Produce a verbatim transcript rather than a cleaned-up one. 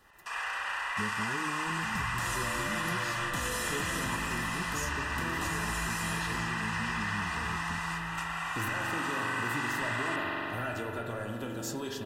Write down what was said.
Der Beiname Tapisserienis könnte auf den Witz der Kälte auf dem Gleichenden hindeuten. Здравствуйте, в эфире «Свобода», радио, которое не только слышно,